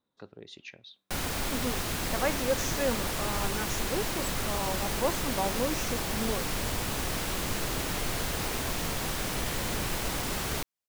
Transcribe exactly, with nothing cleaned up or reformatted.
которая сейчас. Давай завершим а, наш выпуск а, вопросом, волнующих вновь.